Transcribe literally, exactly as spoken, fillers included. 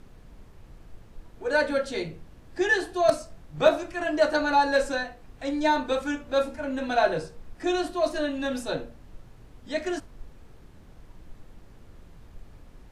ወዳጆቼ ክርስቶስ በፍቅር እንደተመላለሰ እኛም በፍቅር እንመላለስ ክርስቶስን እንምሰል የክርስቶስ